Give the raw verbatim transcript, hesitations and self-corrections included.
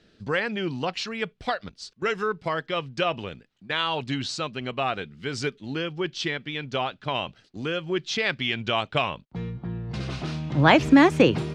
Brand new luxury apartments, River Park of Dublin. Now do something about it. Visit live with champion dot com. live with champion dot com. Life's messy.